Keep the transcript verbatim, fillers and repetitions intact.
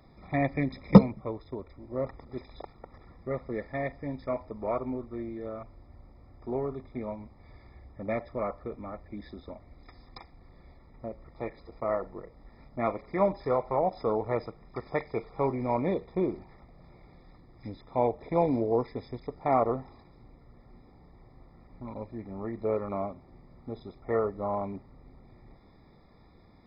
half inch kiln post, so it's rough. It's roughly a half inch off the bottom of the uh, floor of the kiln, and that's what I put my pieces on. That protects the fire brick. Now the kiln shelf also has a protective coating on it too. It's called Kiln Wash. It's just a powder. I don't know if you can read that or not. This is Paragon